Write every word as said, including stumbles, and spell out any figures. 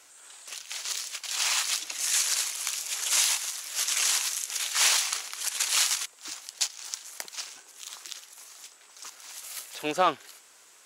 정상